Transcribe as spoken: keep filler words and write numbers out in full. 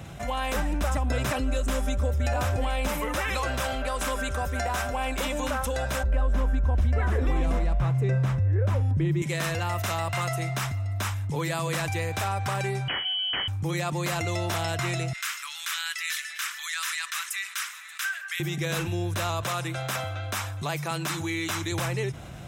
wine. Jamaican girls no fi copy that wine. London girls no fi copy that wine. Even Togo girls no fi copy that wine. Oh yeah, party, baby girl after party. Oh yeah, oh yeah, check out party. Boya boya low my daily. Baby girl, move that body like on the way you dey wind it.